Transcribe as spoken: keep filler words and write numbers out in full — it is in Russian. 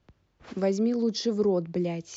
возьми лучше в рот блядь